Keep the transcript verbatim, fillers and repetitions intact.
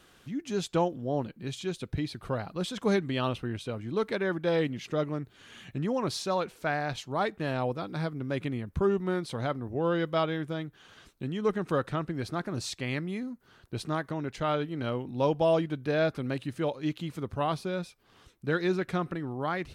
you just don't want it. It's just a piece of crap. Let's just go ahead and be honest with yourselves. You look at it every day and you're struggling and you want to sell it fast right now without having to make any improvements or having to worry about anything. And you're looking for a company that's not going to scam you, that's not going to try to, you know, lowball you to death and make you feel icky for the process. There is a company right